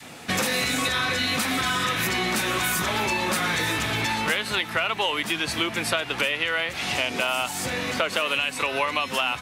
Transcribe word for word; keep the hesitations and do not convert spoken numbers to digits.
This is incredible. We do this loop inside the bay here, right? And uh, starts out with a nice little warm-up lap.